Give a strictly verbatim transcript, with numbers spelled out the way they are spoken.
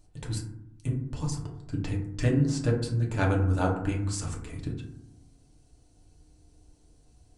It was impossible to take ten steps in the cabin without being suffocated.